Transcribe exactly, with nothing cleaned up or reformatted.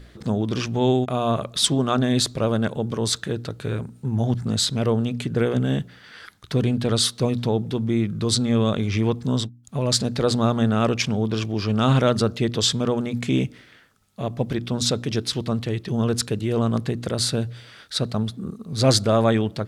údržbou a sú na nej spravené obrovské také mohutné smerovníky drevené, ktorým teraz v tomto období doznieva ich životnosť. A vlastne teraz máme náročnú údržbu, že nahrádzať tieto smerovníky a popri tom sa, keďže sú tam tie umelecké diela na tej trase, sa tam zazdávajú, tak